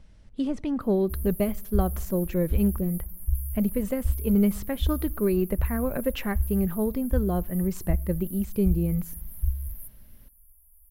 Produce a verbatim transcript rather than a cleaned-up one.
He has been called the best-loved soldier of England, and he possessed in an especial degree the power of attracting and holding the love and respect of the East Indians.